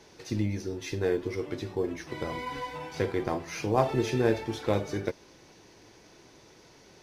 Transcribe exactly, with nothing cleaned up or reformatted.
телевизор начинает уже потихонечку там, всякой там шлак начинает спускаться и так.